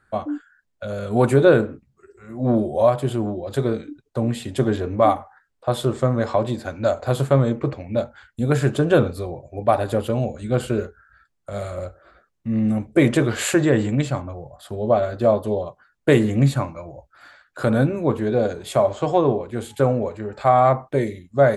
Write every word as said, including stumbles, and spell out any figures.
啊，呃，我觉得我就是我这个东西，这个人吧，它是分为好几层的，它是分为不同的，一个是真正的自我，我把它叫真我；一个是呃嗯被这个世界影响的我，所以我把它叫做被影响的我。可能我觉得小时候的我就是真我，就是他被外